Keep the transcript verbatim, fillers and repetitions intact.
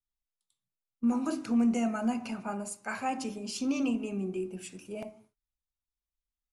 Монгол түмэндээ манай компаниас гахай жилийн шинийн нэгний мэндийг дэвшүүлье.